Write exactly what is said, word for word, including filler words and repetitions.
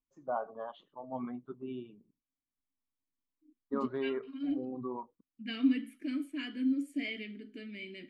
cidade, né? Acho que foi um momento de eu De ver dar o uma, mundo. dar uma descansada no cérebro também, né?